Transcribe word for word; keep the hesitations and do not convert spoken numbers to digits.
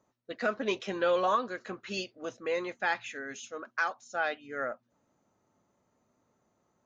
The company can no longer compete with manufacturers from outside Europe.